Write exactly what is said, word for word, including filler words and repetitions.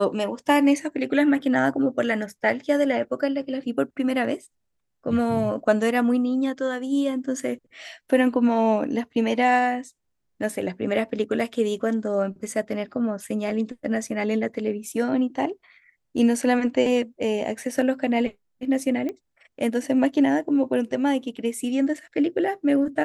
me gustan esas películas más que nada como por la nostalgia de la época en la que las vi por primera vez, Ujú. como cuando era muy niña todavía, entonces fueron como las primeras, no sé, las primeras películas que vi cuando empecé a tener como señal internacional en la televisión y tal, y no solamente eh, acceso a los canales nacionales. Entonces, más que nada, como por un tema de que crecí viendo esas películas, me gusta